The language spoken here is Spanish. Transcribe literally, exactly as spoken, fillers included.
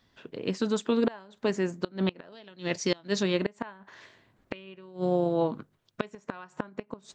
Estos dos posgrados, pues es donde me gradué, la universidad donde soy egresada, pero pues está bastante costoso.